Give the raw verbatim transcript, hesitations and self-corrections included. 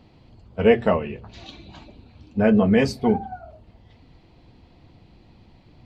Рекао је на једном месту: